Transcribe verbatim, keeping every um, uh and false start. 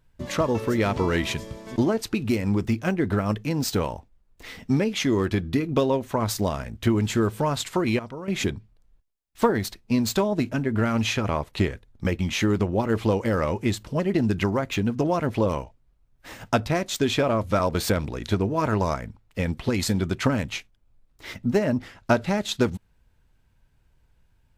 Trouble-free operation. Let's begin with the underground install. Make sure to dig below frost line to ensure frost-free operation. First, install the underground shutoff kit, making sure the water flow arrow is pointed in the direction of the water flow. Attach the shutoff valve assembly to the water line and place into the trench. Then, attach the